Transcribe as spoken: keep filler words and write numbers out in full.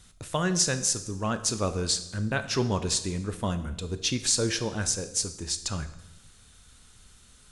A fine sense of the rights of others and natural modesty and refinement are the chief social assets of this type.